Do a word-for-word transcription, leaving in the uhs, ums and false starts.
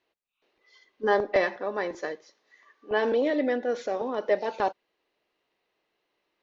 Na, é, é o mindset. Na minha alimentação, até batata.